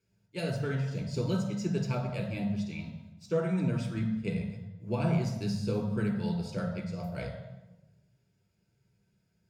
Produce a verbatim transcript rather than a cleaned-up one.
Yeah, that's very interesting. So let's get to the topic at hand, Christine. Starting the nursery pig. Why is this so critical to start pigs off right?